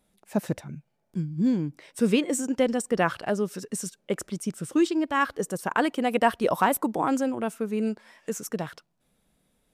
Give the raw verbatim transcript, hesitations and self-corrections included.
verfüttern. Mhm. Für wen ist es denn das gedacht? Also für, ist es explizit für Frühchen gedacht? Ist das für alle Kinder gedacht, die auch reif geboren sind? Oder für wen ist es gedacht?